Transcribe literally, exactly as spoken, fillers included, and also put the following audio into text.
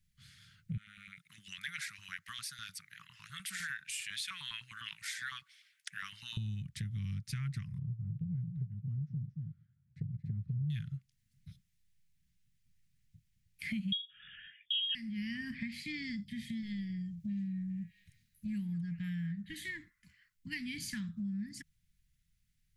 嗯，我那个时候也不知道现在怎么样，好像就是学校啊或者老师啊，然后这个家长啊，好像都没有特别关注这个这个方面。嘿嘿，感觉还是就是嗯有的吧，就是我感觉小我们小。